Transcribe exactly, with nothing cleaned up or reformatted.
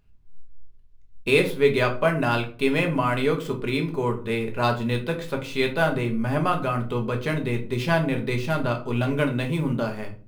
ਇਸ ਵਿਗਿਆਪਨ ਨਾਲ ਕਿਵੇਂ ਮਾਣਯੋਗ ਸੁਪਰੀਮ ਕੋਰਟ ਦੇ ਰਾਜਨੀਤਕ ਸ਼ਖ਼ਸੀਅਤਾਂ ਦੇ ਮਹਿਮਾਗਾਨ ਤੋਂ ਬਚਣ ਦੇ ਦਿਸ਼ਾ ਨਿਰਦੇਸ਼ਾਂ ਦਾ ਉਲੰਘਣ ਨਹੀਂ ਹੁੰਦਾ ਹੈ।